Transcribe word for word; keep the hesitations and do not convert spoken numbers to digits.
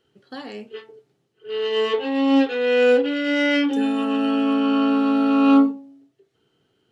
play. Do.